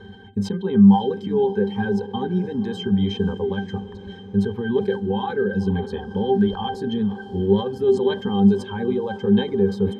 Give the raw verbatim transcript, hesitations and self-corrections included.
It's simply a molecule that has uneven distribution of electrons. And so if we look at water as an example, the oxygen loves those electrons. It's highly electronegative, so it's